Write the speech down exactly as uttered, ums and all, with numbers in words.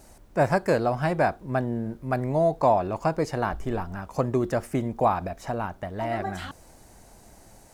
แต่ถ้าเกิดเราให้แบบมันมันโง่ก่อนแล้วค่อยไปฉลาดทีหลังอ่ะคนดูจะฟินกว่าแบบฉลาดแต่แรกนะ